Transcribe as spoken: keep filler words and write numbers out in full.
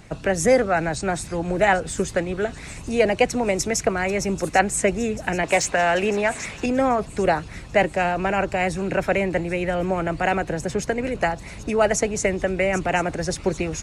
preserven el nostre model sostenible i en aquests moments més que mai és important seguir en aquesta línia i no aturar, perquè Menorca és un referent a nivell del món en paràmetres de sostenibilitat i ho ha de seguir sent també en paràmetres esportius.